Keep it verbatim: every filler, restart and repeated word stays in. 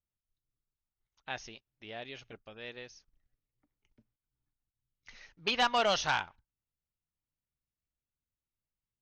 Ah, sí. Diario, superpoderes. ¡Vida amorosa!